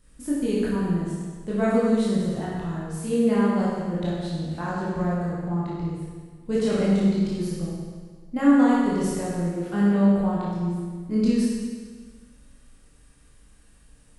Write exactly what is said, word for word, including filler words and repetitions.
Of The Economist, the revolutions of empires seem now like the production of algebraical quantities, which are interdeducible, now like the discovery of unknown quantities induced